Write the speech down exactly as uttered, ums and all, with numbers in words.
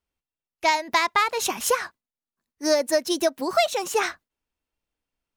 干巴巴的傻笑，恶作剧就不会生效。